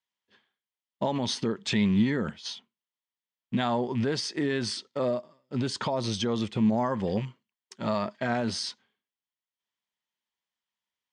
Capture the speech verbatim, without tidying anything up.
almost thirteen years. Now, this is uh, this causes Joseph to marvel uh, as